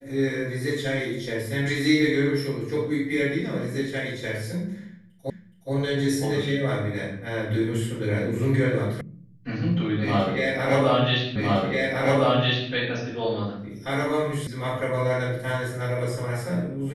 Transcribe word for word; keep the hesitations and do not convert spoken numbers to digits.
e, Rize çayı içersin. Hem Rize'yi de görmüş olur. Çok büyük bir yer değil ama Rize çayı içersin. Onun öncesinde Olur. şey var bir de. E, duymuşsundur herhalde. Uzungöl var. Hı hı, duydum abi. Eğer Ama araba, daha önce hiç gitmedim abi. eğer Ama araba, daha önce hiç gitmek nasip olmadı. araba bizim akrabalardan bir tanesinin arabası varsa